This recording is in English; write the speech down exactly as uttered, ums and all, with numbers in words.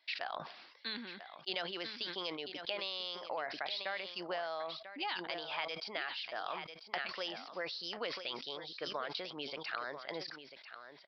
Nashville. Mm-hmm. You know, he was mm-hmm. seeking a new you know, beginning or a fresh start, if you will. Yeah. And he headed to Nashville, yeah, headed to Nashville, a place where he was thinking he could launch his music talents and his music talents